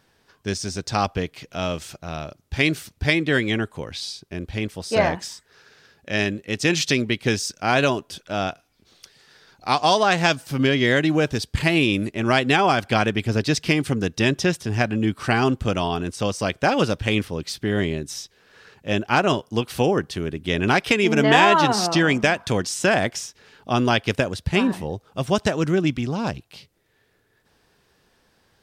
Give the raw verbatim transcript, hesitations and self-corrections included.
This is a topic of uh, pain, pain during intercourse and painful sex. Yeah. And it's interesting because I don't, uh, all I have familiarity with is pain. And right now I've got it because I just came from the dentist and had a new crown put on. And so it's like, that was a painful experience. And I don't look forward to it again. And I can't even no. imagine steering that towards sex on like, if that was painful, of what that would really be like.